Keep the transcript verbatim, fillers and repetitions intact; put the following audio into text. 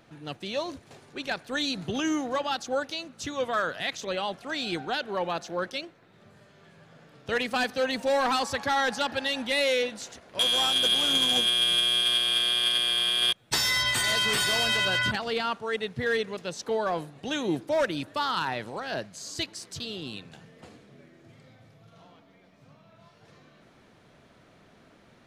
in the field. We got three blue robots working, two of our, actually all three red robots working. thirty-five thirty-four, House of Cards up and engaged over on the blue. As we go into the tele-operated period with a score of blue forty-five, red sixteen.